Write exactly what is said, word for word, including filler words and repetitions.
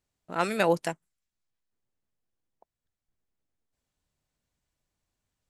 A mí me gusta.